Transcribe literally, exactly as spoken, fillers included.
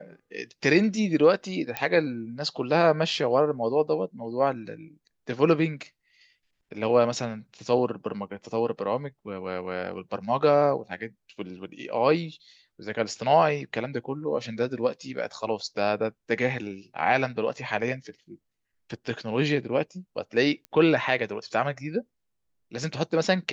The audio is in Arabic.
ترندي دلوقتي الحاجه اللي الناس كلها ماشيه ورا الموضوع دوت موضوع الديفلوبينج، اللي هو مثلا تطور البرمجه، تطور البرامج و- و- و- والبرمجه والحاجات والاي اي والذكاء الاصطناعي والكلام ده كله، عشان ده دلوقتي بقت خلاص، ده ده اتجاه العالم دلوقتي حاليا في في في التكنولوجيا دلوقتي. وهتلاقي كل حاجه دلوقتي بتتعمل جديده لازم تحط مثلا